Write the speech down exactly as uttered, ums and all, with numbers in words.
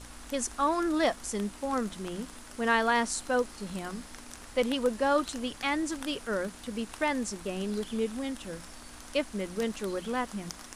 His own lips informed me, when I last spoke to him, that he would go to the ends of the earth to be friends again with Midwinter, if Midwinter would let him.